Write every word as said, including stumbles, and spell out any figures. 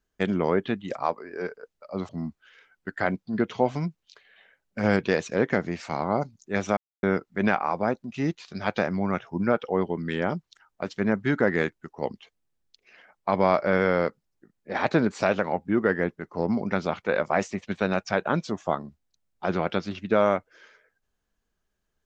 kenne Leute, die arbeiten, also vom Bekannten getroffen, äh, der ist L K W-Fahrer. Er sagt, wenn er arbeiten geht, dann hat er im Monat hundert Euro mehr, als wenn er Bürgergeld bekommt. Aber äh, er hatte eine Zeit lang auch Bürgergeld bekommen und dann sagte er, er weiß nichts mit seiner Zeit anzufangen. Also hat er sich wieder